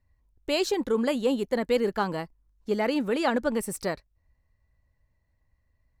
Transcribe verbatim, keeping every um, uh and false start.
Patient ரூம்ல ஏன் இத்தன பேர் இருக்காங்க? எல்லாரையும் வெளிய அனுப்புங்க சிஸ்டர்.